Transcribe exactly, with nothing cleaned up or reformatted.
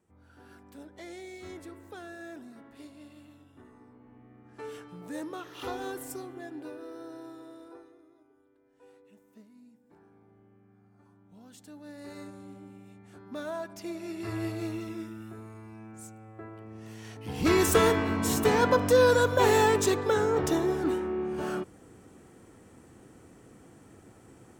The angel finally appeared, then my heart surrendered, and faith washed away my tears. He said, step up to the magic mountain.